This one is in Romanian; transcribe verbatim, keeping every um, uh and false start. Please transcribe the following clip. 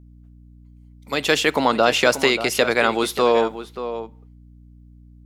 Mai ce aș recomanda, și asta e chestia pe care am văzut-o